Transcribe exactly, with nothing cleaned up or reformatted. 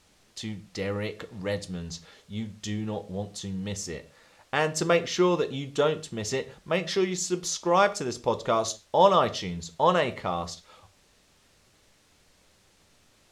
to Derek Redmond. You do not want to miss it. And to make sure that you don't miss it, make sure you subscribe to this podcast on iTunes, on Acast,